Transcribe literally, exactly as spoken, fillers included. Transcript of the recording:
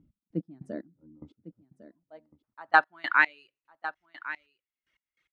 the cancer, the cancer. Like at that point, I, at that point, I